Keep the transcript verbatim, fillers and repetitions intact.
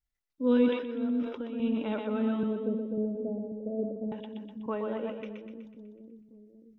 Lloyd grew up playing at Royal Liverpool Golf Club at Hoylake.